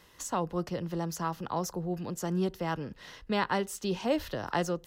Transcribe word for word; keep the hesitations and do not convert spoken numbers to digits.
Nassaubrücke in Wilhelmshaven ausgehoben und saniert werden. Mehr als die Hälfte, also